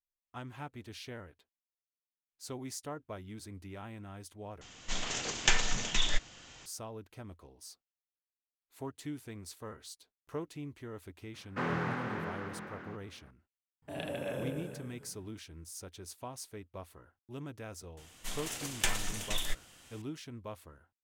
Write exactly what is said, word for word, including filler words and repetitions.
I'm happy to share it. So we start by using deionized water. Solid chemicals. For two things first, protein purification and virus preparation. We need to make solutions such as phosphate buffer, limidazole, protein binding buffer, elution buffer,